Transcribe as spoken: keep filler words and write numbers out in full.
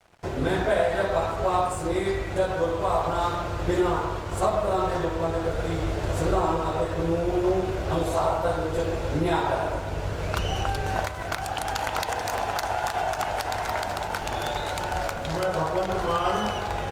मैं भैया या पक्षपात स्नेह या दुर्भावना बिना सब तरह के लोगों के प्रति संविधान के कानून अनुसार न्याय कर मैं भगवंत मान